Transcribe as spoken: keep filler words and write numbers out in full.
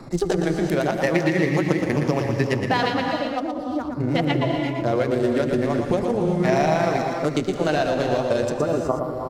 Ils sont devenus culturels. Eh oui, déjà, les mots, ils longtemps dans le deuxième. Bah ouais, moi, je fais comme ça. Ah ouais, mais il y a le poisson. Ah oui. Ok, qu'est-ce qu'on a là alors? On va voir. C'est quoi là le train?